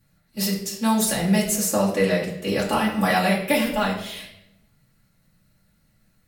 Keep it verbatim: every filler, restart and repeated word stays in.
Ja sitten ne usein metsässä oltiin, leikittiin jotain majaleikkeja tai